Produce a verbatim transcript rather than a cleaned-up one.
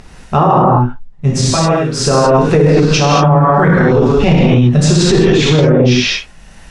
Ah! In spite of himself, the face of John Mark wrinkled with pain and suspicious rage.